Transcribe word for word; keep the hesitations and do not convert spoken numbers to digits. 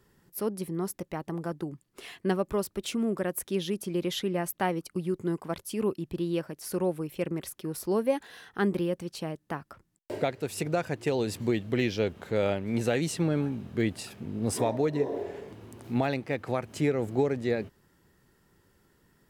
тысяча девятьсот девяносто пятом году. На вопрос, почему городские жители решили оставить уютную квартиру и переехать в суровые фермерские условия, Андрей отвечает так. Как-то всегда хотелось быть ближе к независимым, быть на свободе. Маленькая квартира в городе.